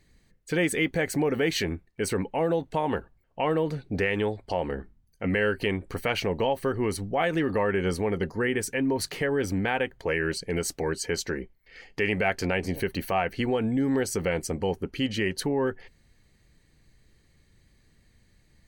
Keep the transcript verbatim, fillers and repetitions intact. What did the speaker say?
Today's Apex Motivation is from Arnold Palmer. Arnold Daniel Palmer, American professional golfer who is widely regarded as one of the greatest and most charismatic players in the sport's history. Dating back to nineteen fifty-five, he won numerous events on both the P G A Tour